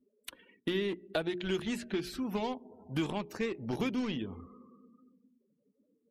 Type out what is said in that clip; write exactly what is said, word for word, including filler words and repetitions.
et avec le risque souvent de rentrer bredouille.